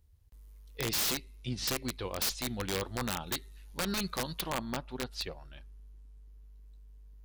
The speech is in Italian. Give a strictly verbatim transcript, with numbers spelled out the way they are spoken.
Essi, in seguito a stimoli ormonali, vanno incontro a maturazione.